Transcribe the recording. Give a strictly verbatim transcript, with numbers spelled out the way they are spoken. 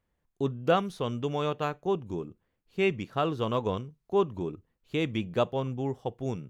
উদ্দাম ছন্দোময়তা কত গল সেই বিশাল জনগণ কত গল সেই বিজ্ঞাপনবোৰ সপোন